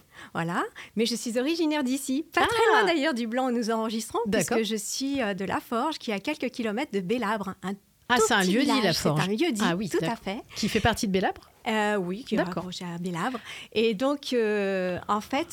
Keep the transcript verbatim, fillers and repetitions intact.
Voilà, mais je suis originaire d'ici, pas ah. très loin d'ailleurs du Blanc où nous enregistrons, D'accord. puisque je suis de La Forge, qui est à quelques kilomètres de Bélabre. Un ah, c'est un lieu-dit, La Forge. C'est un lieu-dit, ah, oui, tout d'accord. à fait. Qui fait partie de Bélabre ? Euh, oui, qui est raccroché à Bélabre. Et donc, euh, en fait,